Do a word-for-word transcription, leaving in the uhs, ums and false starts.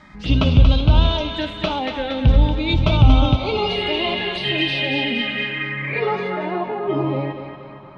She living a life just like a movie star.